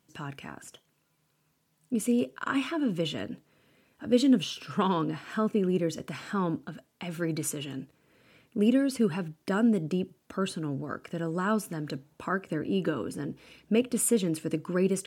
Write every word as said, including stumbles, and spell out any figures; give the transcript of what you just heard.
podcast. You see, I have a vision, a vision of strong, healthy leaders at the helm of every decision. Leaders who have done the deep personal work that allows them to park their egos and make decisions for the greatest